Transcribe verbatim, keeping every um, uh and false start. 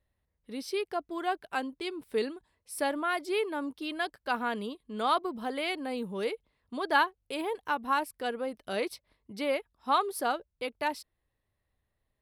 ऋषि कपूरक अन्तिम फिल्म 'शर्माजी नमकीनक कहानी' नव भले नहि होय मुदा एहन आभास करबैत अछि जे हमसब एकटा